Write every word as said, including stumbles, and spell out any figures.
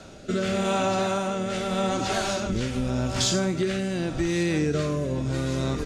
بخش اگه بیراه